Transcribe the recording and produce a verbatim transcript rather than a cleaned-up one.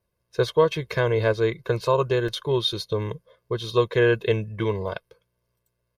Sequatchie County has a consolidated school system which is located in Dunlap.